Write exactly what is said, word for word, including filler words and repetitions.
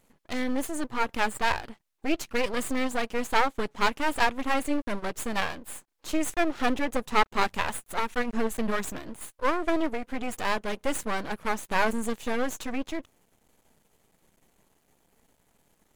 And this is a podcast ad. Reach great listeners like yourself with podcast advertising from Libsyn Ads. Choose from hundreds of top podcasts offering host endorsements, or run a reproduced ad like this one across thousands of shows to reach your